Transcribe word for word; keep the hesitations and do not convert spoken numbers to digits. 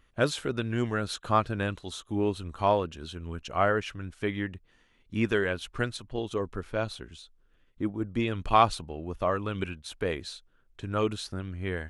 As for the numerous continental schools and colleges in which Irishmen figured either as principals or professors, it would be impossible, with our limited space, to notice them here.